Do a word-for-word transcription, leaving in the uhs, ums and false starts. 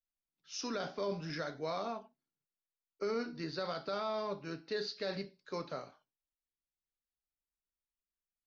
sous la forme du jaguar, un des avatars de Tezcatlipoca.